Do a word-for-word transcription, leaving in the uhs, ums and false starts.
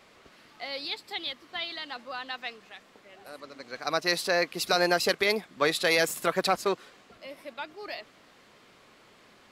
E, jeszcze nie, tutaj Lena była na Węgrzech. Więc... A, na Węgrzech. A macie jeszcze jakieś plany na sierpień? Bo jeszcze jest trochę czasu. E, chyba góry.